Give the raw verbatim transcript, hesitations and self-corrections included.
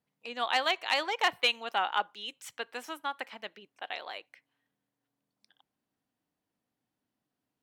You know, I like I like a thing with a, a beat, but this was not the kind of beat that I like.